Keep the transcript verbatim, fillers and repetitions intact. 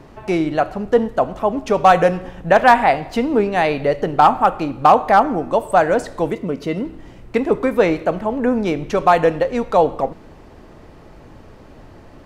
Kỳ là thông tin Tổng thống Joe Biden đã ra hạn chín mươi ngày để tình báo Hoa Kỳ báo cáo nguồn gốc virus Covid mười chín. Kính thưa quý vị, Tổng thống đương nhiệm Joe Biden đã yêu cầu cộng